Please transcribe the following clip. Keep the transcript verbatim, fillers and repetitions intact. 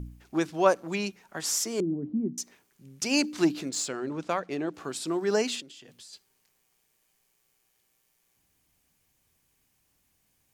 with what we are seeing, where he is deeply concerned with our interpersonal relationships.